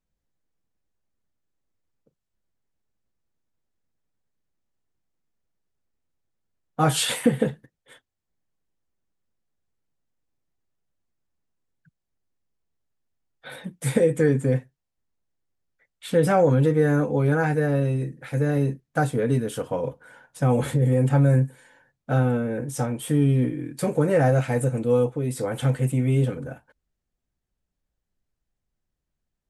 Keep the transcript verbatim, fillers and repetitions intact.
啊，是。对对对，是像我们这边，我原来还在还在大学里的时候，像我们这边他们，嗯、想去从国内来的孩子很多会喜欢唱 K T V 什么的。